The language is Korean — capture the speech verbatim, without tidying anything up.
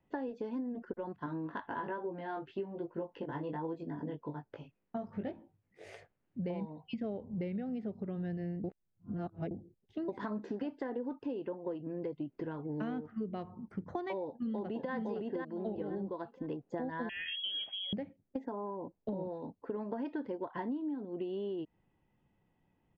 사이즈 한 그런 방 하- 알아보면 비용도 그렇게 많이 나오진 않을 것 같아. 아, 그래? 네 어, 명이서, 네 명이서 그러면은, 아, 킹, 어, 방 두 개짜리 호텔 이런 거 있는 데도 아, 있더라고. 그 막, 그 어, 커넥룸 어, 같은 미닫이 그 거. 문 여는 거 같은 데 어, 어, 있잖아. 네? 해서, 어, 어, 그런 거 해도 되고, 아니면 우리